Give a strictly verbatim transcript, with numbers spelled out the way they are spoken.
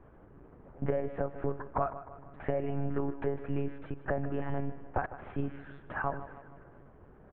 There's a food court selling Lotus Leaf Chicken behind Patsy's house.